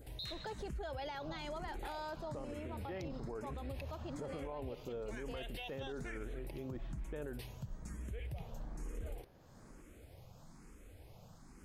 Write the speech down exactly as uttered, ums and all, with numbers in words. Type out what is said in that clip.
กูก็คิดเผื่อไว้แล้วไงว่าแบบเออตรงนี้พอกินบอกกับมือกูก็กินทะเล Nothing wrong with the New American Standard or English Standard